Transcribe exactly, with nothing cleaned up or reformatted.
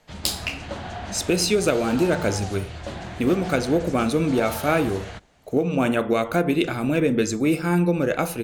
Specioza Wandirakazibwe niwe mukazi w'okubanza omu byafaayo kuba omu mwanya gwa kabiri aha mwebembezi w'ihanga omuri Africa